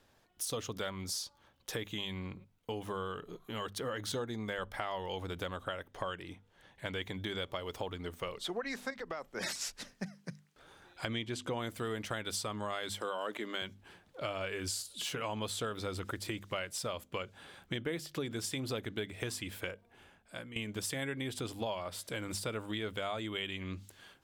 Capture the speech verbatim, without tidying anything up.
social Dems taking over, you know, or, or exerting their power over the Democratic Party, and they can do that by withholding their vote. So what do you think about this? I mean, just going through and trying to summarize her argument uh, is should almost serve as a critique by itself. But, I mean, basically, this seems like a big hissy fit. I mean, the Sandinistas lost, and instead of reevaluating